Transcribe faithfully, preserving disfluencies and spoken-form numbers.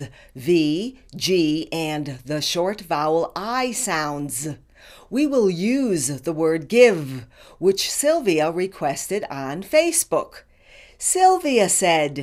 V, G, and the short vowel I sounds. We will use the word give, which Sylvia requested on Facebook. Sylvia said,